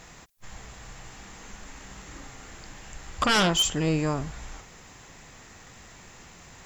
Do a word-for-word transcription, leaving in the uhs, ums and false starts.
кашляю